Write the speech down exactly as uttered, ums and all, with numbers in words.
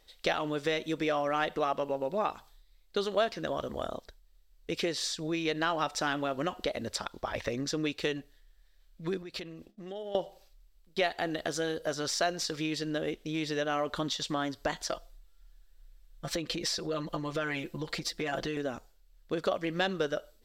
get on with it, you'll be all right, blah, blah, blah, blah, blah. It doesn't work in the modern world because we now have time where we're not getting attacked by things, and we can we, we can more get an as a as a sense of using the using our unconscious minds better. I think it's and we're very lucky to be able to do that. We've got to remember that